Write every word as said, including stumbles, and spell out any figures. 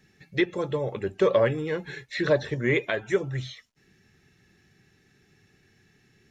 dépendant de Tohogne, furent attribués à Durbuy.